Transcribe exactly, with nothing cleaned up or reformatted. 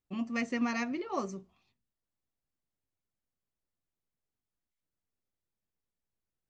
Junto vai ser maravilhoso.